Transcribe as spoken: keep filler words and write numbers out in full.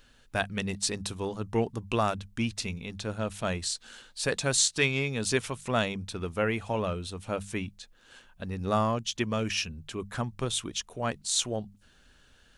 That minute's interval had brought the blood beating into her face, set her stinging as if aflame to the very hollows of her feet, and enlarged emotion to a compass which quite swamped.